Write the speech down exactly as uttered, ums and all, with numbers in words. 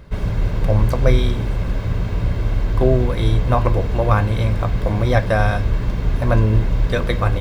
ผมต้องไปกู้ไอ้นอกระบบเมื่อวานนี้เองครับผมไม่อยากจะให้มันเยอะไปกว่านี้